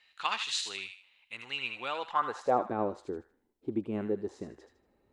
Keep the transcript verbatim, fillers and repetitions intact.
Cautiously, and leaning well upon the stout baluster, he began the descent.